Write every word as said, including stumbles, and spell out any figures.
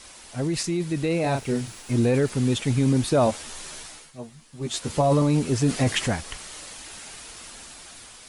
I received the day after a letter from Mister Hume himself, of which the following is an extract.